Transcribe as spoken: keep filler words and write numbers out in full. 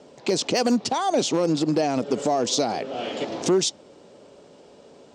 as Kevin Thomas runs them down at the far side. First